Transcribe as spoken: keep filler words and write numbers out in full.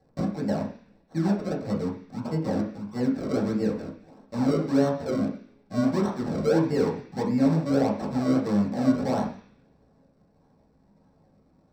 是的，其他课程一些种直接overview, and those last elements, and this is overview for the young block moving on class.